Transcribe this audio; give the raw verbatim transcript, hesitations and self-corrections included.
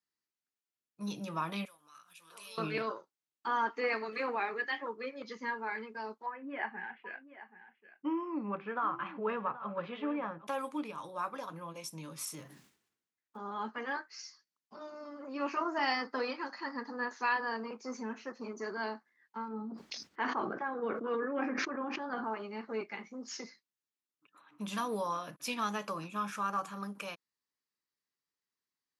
你你玩那种吗？什么电影？我没有啊，对我没有玩过，但是我闺蜜之前玩那个光夜，好像是，光夜好像是。嗯，我知道，哎，我也玩，我其实有点代入不了，我玩不了那种类型的游戏。啊、呃，反正，嗯，有时候在抖音上看看他们发的那个剧情视频，觉得嗯还好吧。但我我如果是初中生的话，我应该会感兴趣。你知道我经常在抖音上刷到他们给